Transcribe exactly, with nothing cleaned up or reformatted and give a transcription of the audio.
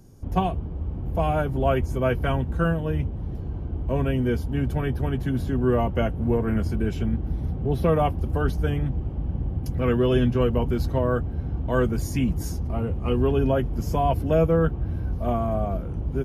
Top five lights that I found currently owning this new twenty twenty-two Subaru Outback Wilderness Edition. We'll start off. The first thing that I really enjoy about this car are the seats. I, I really like the soft leather. Uh,